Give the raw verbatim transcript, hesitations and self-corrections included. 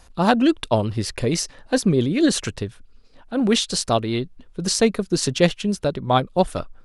I had looked on his case as merely illustrative, and wished to study it for the sake of the suggestions that it might offer.